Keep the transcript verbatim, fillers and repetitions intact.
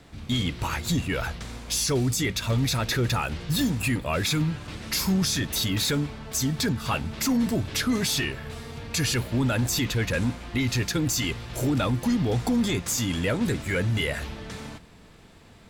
一百亿元，首届长沙车展应运而生，出世提升及震撼中部车市。这是湖南汽车人立志撑起湖南规模工业脊梁的元年。